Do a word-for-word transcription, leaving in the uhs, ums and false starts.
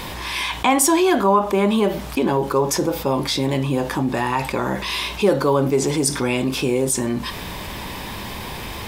And so he'll go up there and he'll, you know, go to the function and he'll come back, or he'll go and visit his grandkids. And